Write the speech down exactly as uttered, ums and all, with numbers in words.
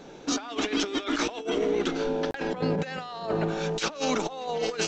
out into the cold, and from then on, Toad Hall was